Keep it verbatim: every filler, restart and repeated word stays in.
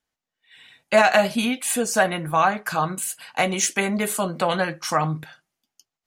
Er erhielt für seinen Wahlkampf eine Spende von Donald Trump.